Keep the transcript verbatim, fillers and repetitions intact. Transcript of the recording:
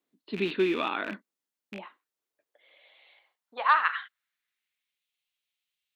to be who you are. Yeah. Yeah.